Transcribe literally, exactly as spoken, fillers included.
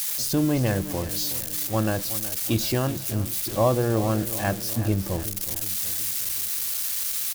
two main airports, one at Incheon and the other one at Gimpo.